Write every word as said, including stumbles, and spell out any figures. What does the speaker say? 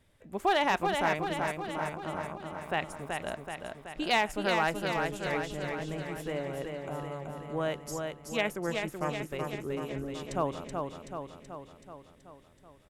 Before that happened, I'm sorry, I'm sorry, I'm sorry, I'm sorry, I'm sorry, facts and stuff. He asked for her license registration, and then he said, um, what, what, he asked her where she's from, basically, and then she told him, told him, told him, told him, told him, told him.